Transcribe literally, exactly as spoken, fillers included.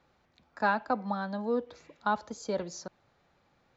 как обманывают в автосервисах